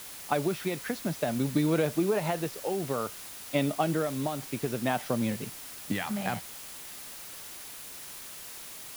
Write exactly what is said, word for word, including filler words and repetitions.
I wish we had Christmas then. We, we would have we would have had this over in under a month because of natural immunity. Yeah. Man.